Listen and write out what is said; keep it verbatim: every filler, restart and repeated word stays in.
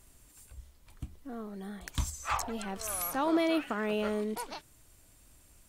Oh, nice. We have so many friends.